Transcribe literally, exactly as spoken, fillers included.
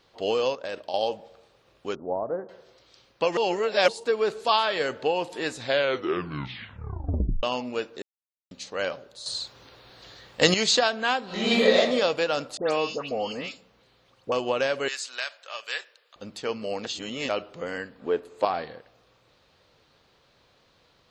boil at all with water, but over that roasted with fire, both its head and its along with its entrails. And you shall not eat any of it until the morning, but whatever is left of it until morning you shall burn with fire.